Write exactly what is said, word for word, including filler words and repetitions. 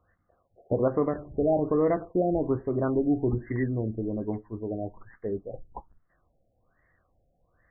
Per la sua particolare colorazione, questo grande gufo difficilmente viene confuso con altre specie.